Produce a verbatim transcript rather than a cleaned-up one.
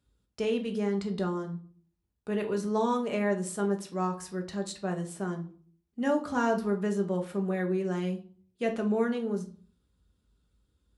Day began to dawn, but it was long ere the summit's rocks were touched by the sun. No clouds were visible from where we lay, yet the morning was